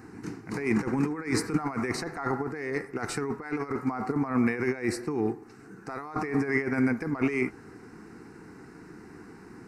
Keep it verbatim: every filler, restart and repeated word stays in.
అంటే ఇంతకుముందు కూడా ఇస్తున్నాం అధ్యక్ష, కాకపోతే లక్ష రూపాయల వరకు మాత్రం మనం నేరుగా ఇస్తూ తర్వాత ఏం జరిగేది అంటే మళ్ళీ